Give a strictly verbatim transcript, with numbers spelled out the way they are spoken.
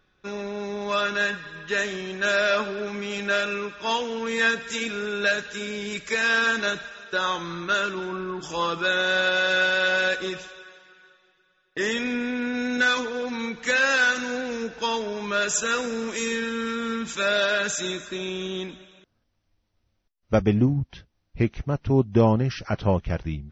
ونجيناه من القرية التي كانت تعمل الخبائث إنهم كانوا قوم سوء فاسقین. و به لوط حکمت و دانش عطا کردیم